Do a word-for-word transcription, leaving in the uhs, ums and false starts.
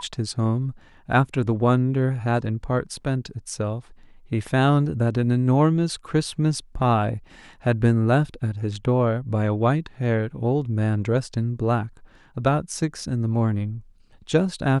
reached his home, after the wonder had in part spent itself, he found that an enormous Christmas pie had been left at his door by a white-haired old man dressed in black, about six in the morning. Just after